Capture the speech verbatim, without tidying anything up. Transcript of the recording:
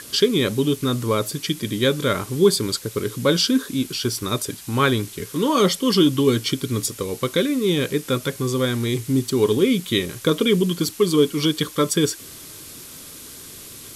Решения будут на двадцать четыре ядра, восемь из которых больших и шестнадцать маленьких. Ну а что же до четырнадцатого поколения? Это так называемые Meteor Lake, которые будут использовать уже техпроцесс